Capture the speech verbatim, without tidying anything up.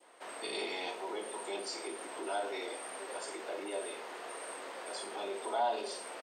eh, Roberto Kelsi, el titular de, de la Secretaría de Nacional Electorales,